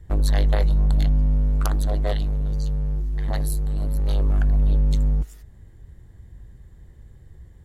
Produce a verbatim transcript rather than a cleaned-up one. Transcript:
considering considering which has his name on it.